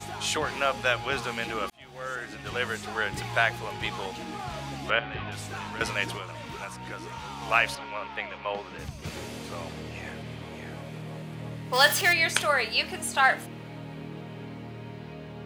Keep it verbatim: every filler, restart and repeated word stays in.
shorten up that wisdom into a few words and deliver it to where it's impactful on people, but it just it resonates with them. And that's because life's the one thing that molded it. So, yeah, yeah. Well, let's hear your story. You can start.